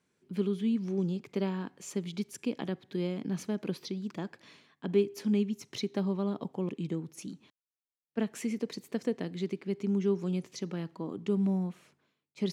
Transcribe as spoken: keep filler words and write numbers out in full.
vyluzují vůni, která se vždycky adaptuje na své prostředí tak, aby co nejvíc přitahovala okolo jdoucí. V praxi si to představte tak, že ty květy můžou vonět třeba jako domov,